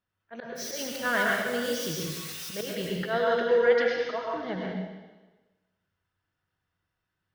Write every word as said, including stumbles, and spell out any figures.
And at the same time uneasy. Maybe the girl had already forgotten him.